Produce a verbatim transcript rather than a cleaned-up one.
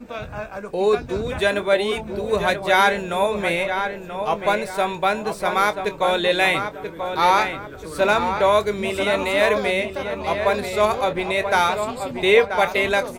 ओ दू जनवरी दू हजार नौ में अपन संबंध समाप्त क लेलनि आ स्लमडॉग मिलियनेयर में अपन सह अभिनेता देव पटेलक